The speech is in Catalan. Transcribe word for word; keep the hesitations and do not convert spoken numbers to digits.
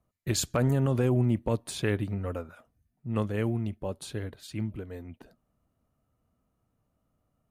Espanya no deu ni pot ser ignorada, no deu ni pot ser simplement.